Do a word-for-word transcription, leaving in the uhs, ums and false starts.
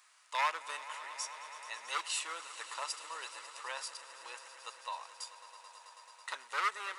thought of increase, and make sure that the customer is impressed with the thought. Convey the